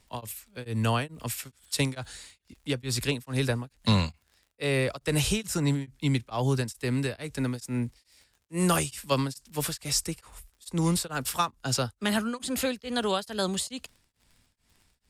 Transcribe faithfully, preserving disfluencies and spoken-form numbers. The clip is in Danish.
og øh, nøgen, og f- tænker, jeg bliver til grin for en hele Danmark. Mm. Øh, og den er hele tiden i, i mit baghoved, den stemme der, ikke? Den er med sådan, nøj, hvor man, hvorfor skal jeg stikke snuden så langt frem? Altså. Men har du nogensinde følt det, når du også har lavet musik?